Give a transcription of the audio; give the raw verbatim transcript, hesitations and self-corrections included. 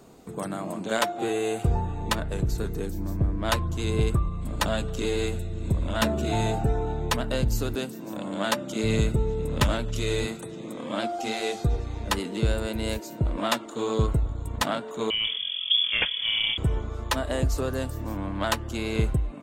Kwana wangapi, my exotic mama maki, maki, maki, my exotic maki, maki, maki. Did you have any ex mako, mako? My exotic mama maki.